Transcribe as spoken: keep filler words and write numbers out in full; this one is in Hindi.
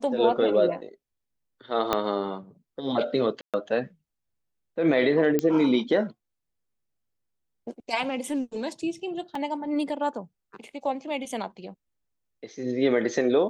तो चलो बहुत कोई बात बढ़िया। नहीं। हाँ हाँ हाँ हाँ, कोई बात नहीं, होता होता है। तो मेडिसिन वेडिसिन नहीं ली क्या? क्या मेडिसिन लूं मैं इस चीज की, मुझे खाने का मन नहीं कर रहा तो। इसकी कौन सी मेडिसिन आती है? इसी चीज की मेडिसिन लो।